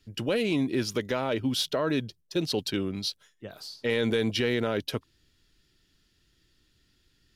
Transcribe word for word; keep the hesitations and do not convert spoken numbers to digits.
Dwayne is the guy who started Tinsel Tunes. Yes. And then Jay and I took